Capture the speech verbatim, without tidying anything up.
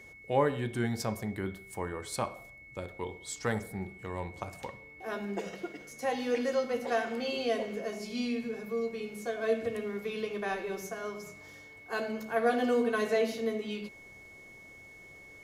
or you're doing something good for yourself that will strengthen your own platform. Um, to tell you a little bit about me, and as you have all been so open and revealing about yourselves, um, I run an organisation in the U K